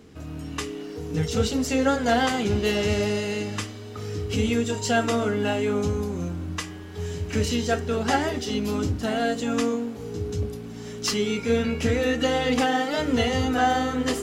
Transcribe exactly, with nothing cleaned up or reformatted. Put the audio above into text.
늘 조심스런 나인데 이유조차 몰라요. 그 시작도 알지 못하죠. 지금 그댈 향한 내 마음 내